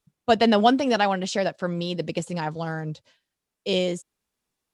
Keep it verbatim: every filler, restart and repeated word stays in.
But then the one thing that I wanted to share that for me, the biggest thing I've learned is